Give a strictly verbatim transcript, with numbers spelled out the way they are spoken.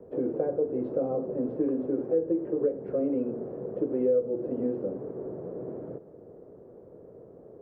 to faculty, staff and students who have had the correct training to be able to use them.